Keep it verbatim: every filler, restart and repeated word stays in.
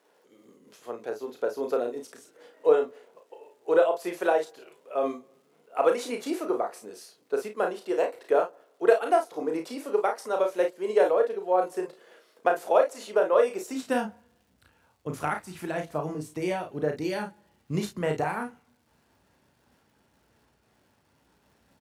von Person zu Person, sondern insgesamt, oder, oder ob sie vielleicht, ähm, aber nicht in die Tiefe gewachsen ist. Das sieht man nicht direkt, gell? Oder andersrum, in die Tiefe gewachsen, aber vielleicht weniger Leute geworden sind. Man freut sich über neue Gesichter und fragt sich vielleicht, warum ist der oder der nicht mehr da?